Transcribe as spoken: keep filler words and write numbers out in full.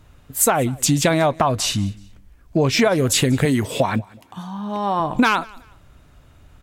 债即将要到期，我需要有钱可以还。哦，那